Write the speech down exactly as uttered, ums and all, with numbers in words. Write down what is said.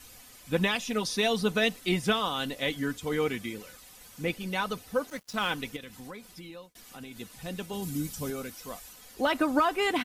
The national sales event is on at your Toyota dealer, making now the perfect time to get a great deal on a dependable new Toyota truck. Like a rugged,